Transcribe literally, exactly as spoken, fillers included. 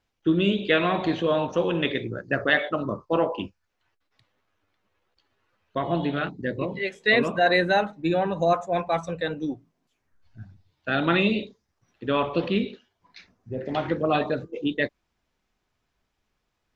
তুমি কেন কিছু অংশ অন্যকে দিবা? দেখো এক নম্বর পরকি কখন দিবা? দেখো it extends the result beyond what one person can do। তার মানে এটা অর্থ কি যে তোমাকে বলা হইতাছে এটা